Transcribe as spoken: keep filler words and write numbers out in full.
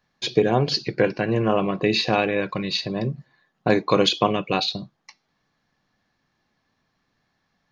aspirants i pertanyen a la mateixa àrea de coneixement a què correspon la plaça.